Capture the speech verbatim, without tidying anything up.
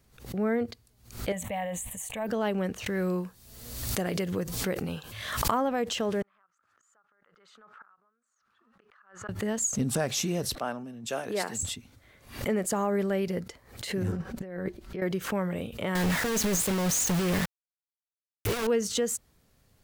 weren't as bad as the struggle I went through that I did with Brittany. All of our children have suffered additional problems because of this. In fact, she had spinal meningitis, yes. didn't she? And it's all related to yeah. their ear deformity, and hers was the most severe. It was just